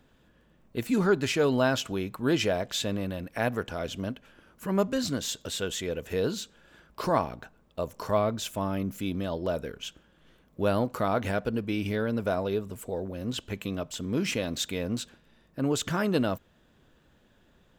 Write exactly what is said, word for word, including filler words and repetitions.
If you heard the show last week, Rizak sent in an advertisement from a business associate of his, Krog, of Krog's Fine Female Leathers. Well, Krog happened to be here in the Valley of the Four Winds picking up some Mushan skins and was kind enough